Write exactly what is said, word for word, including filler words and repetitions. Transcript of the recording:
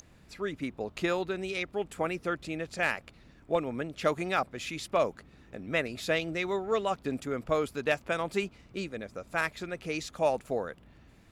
Three people killed in the April twenty thirteen attack, one woman choking up as she spoke, and many saying they were reluctant to impose the death penalty even if the facts in the case called for it.